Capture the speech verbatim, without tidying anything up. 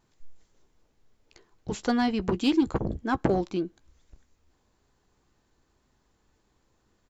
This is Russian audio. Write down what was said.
установи будильник на полдень